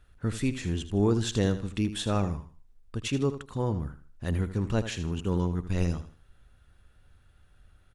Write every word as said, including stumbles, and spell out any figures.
Her features bore the stamp of deep sorrow, but she looked calmer, and her complexion was no longer pale.